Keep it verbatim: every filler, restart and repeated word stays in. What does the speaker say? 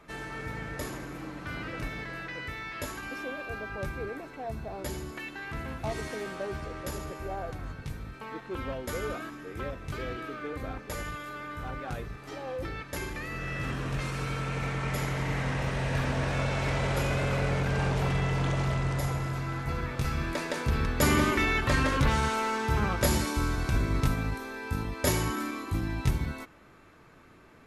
Just seen it before too. They must have um, all the same boats at the different yards. You could well do actually, yeah. Yeah, you could do that. Yeah. Hi guys. Hello.